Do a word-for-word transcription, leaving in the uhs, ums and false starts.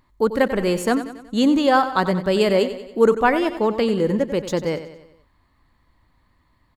Uttar Pradesh, India அதன் பெயரை ஒரு பழைய கோட்டையிலிருந்து பெற்றது.